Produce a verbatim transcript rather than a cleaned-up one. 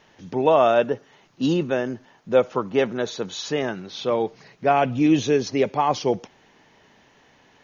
blood, even the forgiveness of sins. So God uses the Apostle